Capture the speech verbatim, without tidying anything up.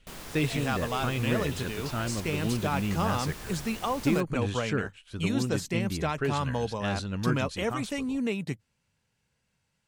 Stationed at Pine Ridge at the time of the Wounded Knee Massacre, is the ultimate no-brainer. Use the Stamps dot com mobile app to mail everything you need to